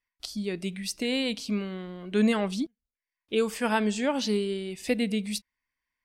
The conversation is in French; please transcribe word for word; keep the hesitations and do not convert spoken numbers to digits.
qui dégustaient et qui m'ont donné envie. Et au fur et à mesure, j'ai fait des dégustations